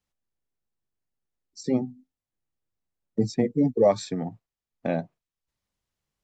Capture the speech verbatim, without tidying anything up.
Sim, tem sempre um próximo. É.